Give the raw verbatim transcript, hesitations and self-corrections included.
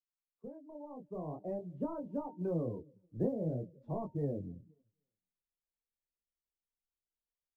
Craig Mawasa and Josh Jacno, they're talking.